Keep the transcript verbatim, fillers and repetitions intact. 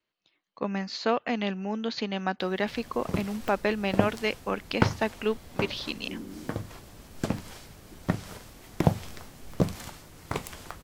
Comenzó en el mundo cinematográfico en un papel menor de Orquesta Club Virginia.